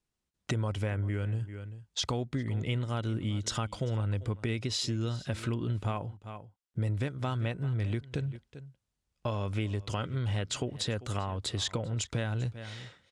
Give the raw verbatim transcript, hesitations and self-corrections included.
Det måtte være Myrne. Skovbyen indrettet i trækronerne på begge sider af floden Pau. Men hvem var manden med lygten? Og ville drømmen have tro til at drage til skovens perle?